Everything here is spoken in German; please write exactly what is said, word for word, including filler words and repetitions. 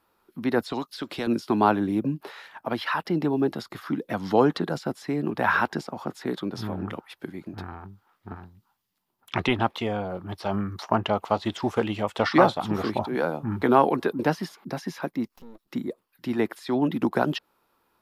wieder zurückzukehren ins normale Leben. Aber ich hatte in dem Moment das Gefühl, er wollte das erzählen und er hat es auch erzählt und das war Mhm. unglaublich bewegend. Mhm. Mhm. Und den habt ihr mit seinem Freund da quasi zufällig auf der Ja, Straße zufällig, angesprochen? ja, ja, Mhm. genau. Und äh, das ist, das ist halt die, die, die Lektion, die du ganz